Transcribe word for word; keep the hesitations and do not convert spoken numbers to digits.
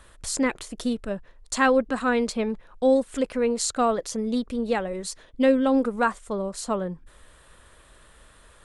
snapped the keeper, towered behind him, all flickering scarlets and leaping yellows, no longer wrathful or sullen.